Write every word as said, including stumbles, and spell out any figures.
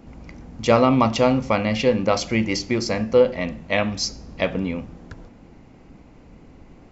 Jalan Machang Financial Industry Disputes Center and Elms Avenue